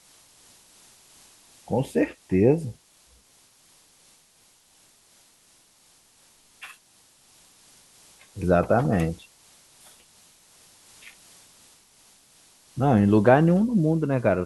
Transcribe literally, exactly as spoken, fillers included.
Com certeza. Exatamente. Não, em lugar nenhum no mundo, né, cara?